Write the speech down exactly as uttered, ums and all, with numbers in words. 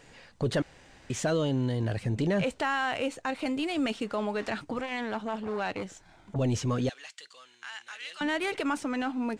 Escucha, ¿izado en, en Argentina? Esta es Argentina y México, como que transcurren en los dos lugares. Buenísimo. ¿Y hablaste con Ariel? Hablé con Ariel, que más o menos me